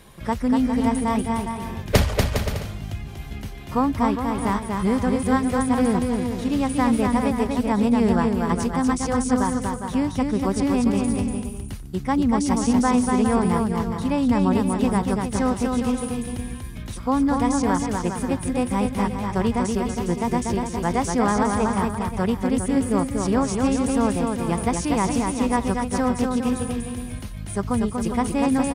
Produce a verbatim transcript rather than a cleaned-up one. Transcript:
ご確認ください。今回ザ・ヌードルズ&サルーンキリヤさんで食べてきたメニューは味玉塩そばきゅうひゃくごじゅうえんです。いかにも写真映えするような綺麗な盛り付けが特徴的です。基本のだしは別々で炊いた鶏だし、豚だし、和だしを合わせた鶏鶏スープを使用しているそうで、優しい味付けが特徴的です。そこに自家製のス